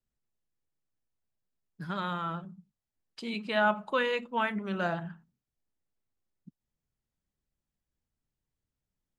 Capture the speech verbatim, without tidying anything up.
हाँ, ठीक है, आपको एक पॉइंट मिला है।